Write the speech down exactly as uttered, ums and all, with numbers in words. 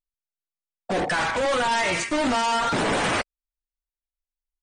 Coca-Cola, espuma.